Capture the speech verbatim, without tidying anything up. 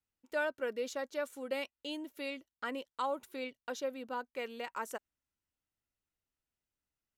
नितळ प्रदेशाचे फुडें इनफील्ड आनी आउटफील्ड अशे विभाग केल्ले आसात.